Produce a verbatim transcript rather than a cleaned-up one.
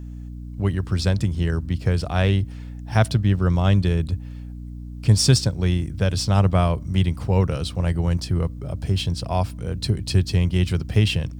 what you're presenting here, because I have to be reminded consistently that it's not about meeting quotas when I go into a, a patient's off uh, to, to to engage with a patient.